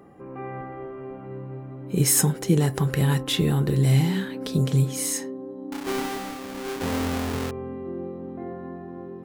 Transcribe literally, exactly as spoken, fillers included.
et sentez la température de l'air qui glisse.